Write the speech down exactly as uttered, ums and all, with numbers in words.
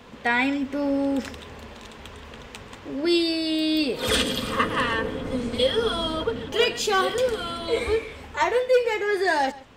Time to wee. Noob. Trick shot. Noob. I don't think that was a